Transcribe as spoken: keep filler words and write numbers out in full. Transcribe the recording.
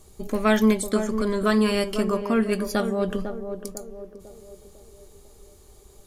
upoważniać do wykonywania jakiegokolwiek zawodu.